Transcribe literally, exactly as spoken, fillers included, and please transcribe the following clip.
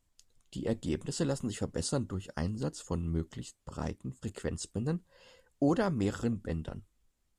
Die Ergebnisse lassen sich verbessern durch Einsatz von möglichst breiten Frequenzbändern oder mehreren Bändern.